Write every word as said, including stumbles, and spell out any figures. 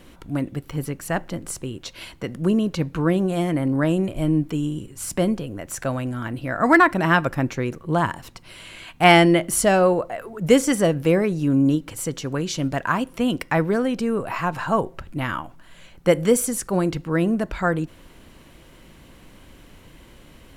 When, with his acceptance speech, that we need to bring in and rein in the spending that's going on here, or we're not going to have a country left. And so this is a very unique situation, but I think, I really do have hope now that this is going to bring the party